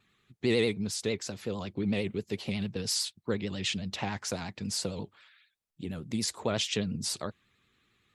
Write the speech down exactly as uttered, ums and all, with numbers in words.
big mistakes I feel like we made with the Cannabis Regulation and Tax Act. And so, you know, these questions are